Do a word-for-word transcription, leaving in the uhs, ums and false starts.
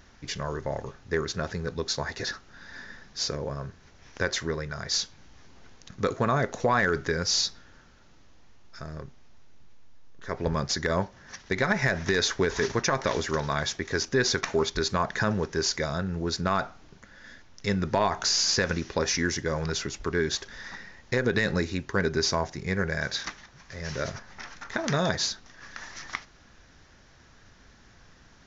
H and R revolver. There is nothing that looks like it. So um, that's really nice. But when I acquired this uh, a couple of months ago, the guy had this with it, which I thought was real nice, because this, of course, does not come with this gun, was not in the box seventy plus years ago when this was produced. Evidently, he printed this off the internet, and uh, kind of nice.